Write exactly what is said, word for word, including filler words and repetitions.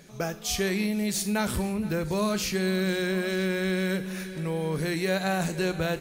بچه ای نیست نخونده باشه نوحه عهد بچه